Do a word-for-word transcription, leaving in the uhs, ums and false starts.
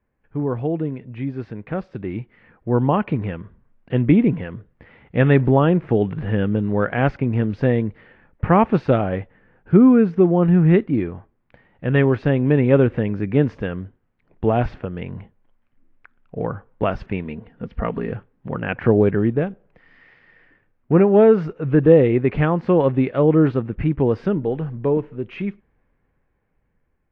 who were holding Jesus in custody were mocking him and beating him. And they blindfolded him and were asking him, saying, "Prophesy, who is the one who hit you?" And they were saying many other things against him, blaspheming, or blaspheming. That's probably a more natural way to read that. When it was the day, the council of the elders of the people assembled, both the chief